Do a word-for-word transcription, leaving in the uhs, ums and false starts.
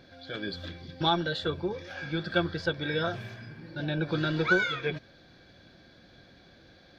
మామిడి Ashok youth committee సభ్యులుగా నన్ను ఎన్నుకున్నందుకు